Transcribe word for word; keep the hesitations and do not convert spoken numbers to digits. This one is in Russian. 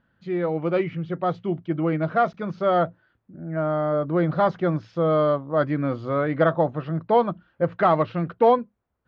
О выдающемся поступке Дуэйна Хаскинса. Дуэйн Хаскинс, один из игроков Вашингтона, эф ка Вашингтон,